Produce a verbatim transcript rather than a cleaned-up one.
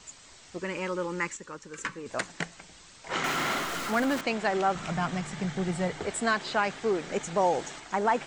We're going to add a little Mexico to the sofrito. One of the things I love about Mexican food is that it's not shy food. It's bold. I like